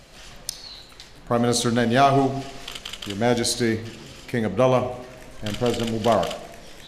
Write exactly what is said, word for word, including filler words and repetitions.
Prime Minister Netanyahu, Your Majesty, King Abdullah, and President Mubarak.